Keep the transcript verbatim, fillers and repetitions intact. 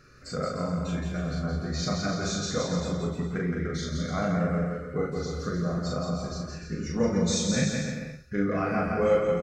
So on two thousand A D, somehow this has got onto Wikipedia or something. I never worked as a freelance artist. It was Robin Smith, who I have worked with.